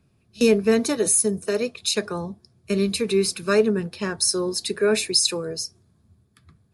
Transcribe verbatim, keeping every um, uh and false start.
He invented a synthetic chicle and introduced vitamin capsules to grocery stores.